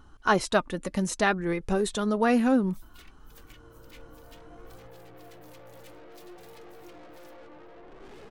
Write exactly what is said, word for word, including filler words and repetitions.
I stopped at the constabulary post on the way home.